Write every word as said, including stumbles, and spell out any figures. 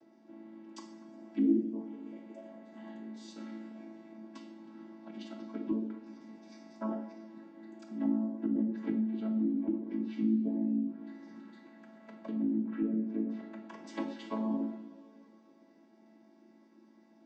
So I just had a quick look. Text file.